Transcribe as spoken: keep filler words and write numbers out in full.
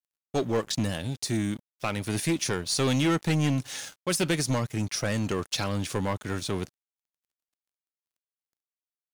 what works now to planning for the future. So in your opinion, what's the biggest marketing trend or challenge for marketers over